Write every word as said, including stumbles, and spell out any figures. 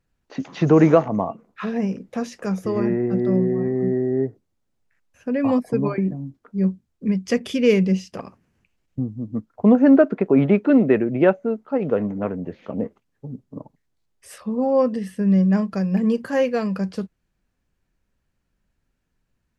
ち、千鳥ヶ浜。はい。確かえそうやったと思います。え、それあ、もこすごいの辺。よ、めっちゃ綺麗でした。うんうんうん、この辺だと結構入り組んでるリアス海岸になるんですかね。そうかな。そうですね。なんか何海岸かちょっ